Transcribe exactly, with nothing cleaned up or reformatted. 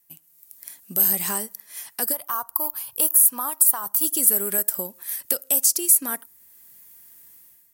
बहरहाल, अगर आपको एक स्मार्ट साथी की ज़रूरत हो तो एच टी स्मार्ट